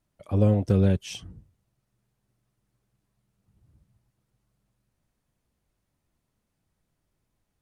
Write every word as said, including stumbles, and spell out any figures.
along the ledge.